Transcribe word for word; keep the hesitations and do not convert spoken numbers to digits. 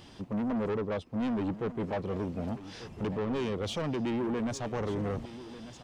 இப்போ நம்ம road cross பண்ணி இந்த இப்போ போய் பார்த்துறதுக்கு போனோம். பட் இப்போ வந்து ரெஸ்டாரண்ட் எப்படி உள்ள என்ன சாப்பாடு இருக்குங்கிற